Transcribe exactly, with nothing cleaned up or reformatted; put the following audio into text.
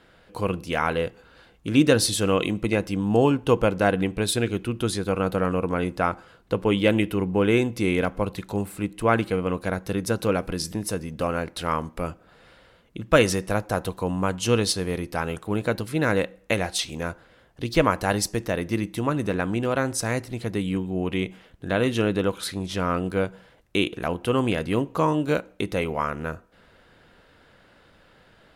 cordiale. I leader si sono impegnati molto per dare l'impressione che tutto sia tornato alla normalità dopo gli anni turbolenti e i rapporti conflittuali che avevano caratterizzato la presidenza di Donald Trump. Il paese trattato con maggiore severità nel comunicato finale è la Cina, richiamata a rispettare i diritti umani della minoranza etnica degli Uiguri nella regione dello Xinjiang e l'autonomia di Hong Kong e Taiwan.